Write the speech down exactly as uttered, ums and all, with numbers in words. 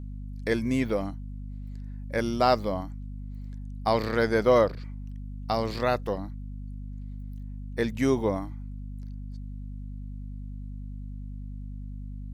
el nido, el lado, alrededor, al rato, el yugo,